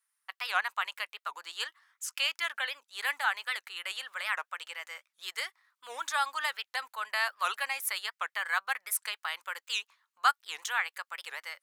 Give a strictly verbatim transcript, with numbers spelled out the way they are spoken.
தட்டையான பனிக்கட்டி பகுதியில் ஸ்கேட்டர்களின் இரண்டு அணிகளுக்கு இடையில் விளையாடப்படுகிறது. இது மூன்று அங்குல விட்டம் கொண்ட வல்கனைஸ் செய்யப்பட்ட ரப்பர் டிஸ்கை பயன்படுத்தி பக் என்று அழைக்கப்படுகிறது.